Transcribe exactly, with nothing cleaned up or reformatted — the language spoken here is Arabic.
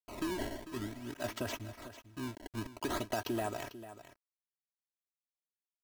استسلم القصة بتاعت اللعبة يعني.